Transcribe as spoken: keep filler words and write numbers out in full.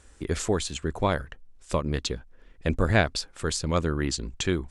if force is required, thought Mitya, and perhaps for some other reason, too.